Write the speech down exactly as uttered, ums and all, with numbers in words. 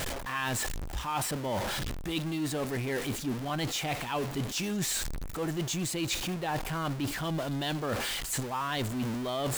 as possible. Big news over here. If you want to check out the Juice, go to the juice H Q dot com, become a member. It's live. We love